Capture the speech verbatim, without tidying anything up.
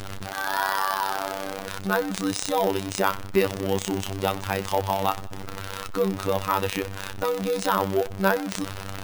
男子笑了一下，便火速从阳台逃跑了。更可怕的是，当天下午，男子